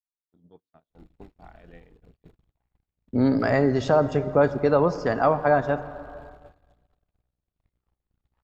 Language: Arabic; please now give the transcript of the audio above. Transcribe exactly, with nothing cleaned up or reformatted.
البورصة عشان تكون فعالة يعني أو كده؟ امم يعني تشتغل بشكل كويس وكده. بص يعني اول حاجه انا شايف